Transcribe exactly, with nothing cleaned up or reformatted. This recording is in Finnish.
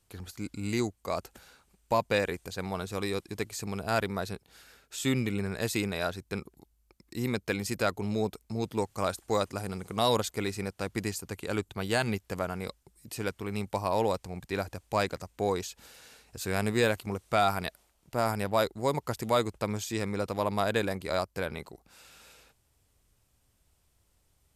semmoiset liukkaat paperit ja semmoinen. Se oli jotenkin semmoinen äärimmäisen synnillinen esine ja sitten ihmettelin sitä, kun muut, muut luokkalaiset pojat lähinnä niin naureskeli sinne tai piti sitä jotenkin älyttömän jännittävänä, niin itselle tuli niin paha olo, että mun piti lähteä paikata pois. Ja se on jäänyt vieläkin mulle päähän ja, päähän ja vai, voimakkaasti vaikuttaa myös siihen, millä tavalla mä edelleenkin ajattelen niin kuin